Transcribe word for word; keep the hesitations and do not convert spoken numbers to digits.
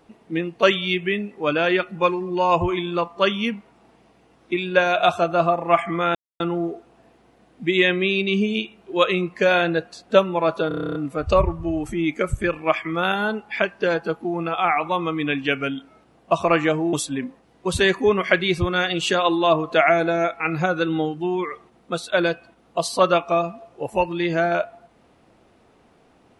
من طيب ولا يقبل الله إلا الطيب إلا أخذها الرحمن بيمينه وإن كانت تمرة فتربو في كف الرحمن حتى تكون أعظم من الجبل. أخرجه مسلم. وسيكون حديثنا إن شاء الله تعالى عن هذا الموضوع، مسألة الصدقة وفضلها